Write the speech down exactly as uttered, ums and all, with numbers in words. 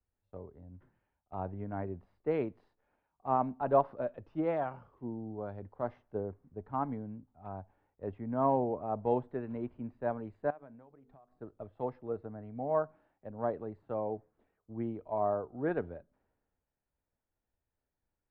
so in uh, the United States. Um, Adolphe uh, Thiers, who uh, had crushed the, the Commune, uh, as you know, uh, boasted in eighteen seventy-seven, nobody talks of, of socialism anymore, and rightly so. We are rid of it.